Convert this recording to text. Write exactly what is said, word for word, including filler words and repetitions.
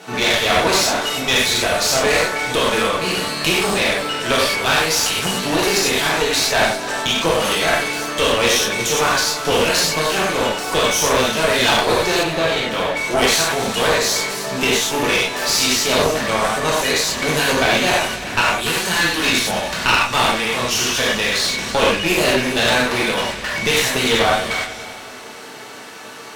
Viaje a Huesa, necesitas saber dónde dormir, qué comer, los lugares que no puedes dejar de visitar y cómo llegar. Todo eso y mucho más podrás encontrarlo con solo entrar en la web del ayuntamiento, huesa punto es. Descubre, si es que aún no la conoces, una localidad abierta al turismo, amable con sus gentes. Olvida el mundanal ruido, déjate llevar.